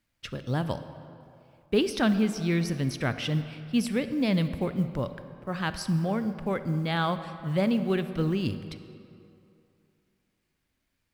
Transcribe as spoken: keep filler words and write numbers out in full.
Graduate level. Based on his years of instruction, he's written an important book, perhaps more important now than he would have believed.